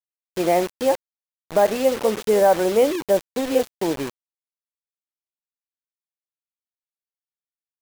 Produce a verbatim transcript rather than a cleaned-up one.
incidència varien considerablement d'estudi a estudi.